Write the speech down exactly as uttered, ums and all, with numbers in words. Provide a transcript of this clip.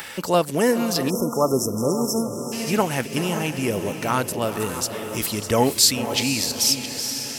think love wins and you think love is amazing, you don't have any idea what God's love is if you don't see Jesus.